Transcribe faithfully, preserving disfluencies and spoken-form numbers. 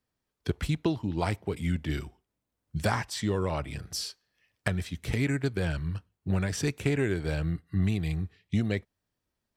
The people who like what you do, that's your audience. And if you cater to them, when I say cater to them, meaning you make